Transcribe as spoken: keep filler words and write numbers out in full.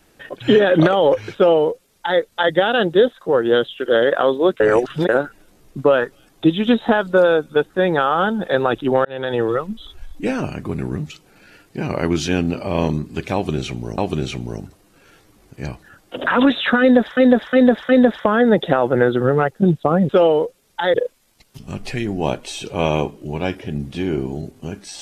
Yeah, no. So I, I got on Discord yesterday. I was looking, yeah, but did you just have the, the thing on and like you weren't in any rooms? Yeah, I go into rooms. Yeah, I was in um, the Calvinism room. Calvinism room. Yeah. I was trying to find to find to find to find the Calvinism room. I couldn't find. So I. I'll tell you what. Uh, what I can do. Let's.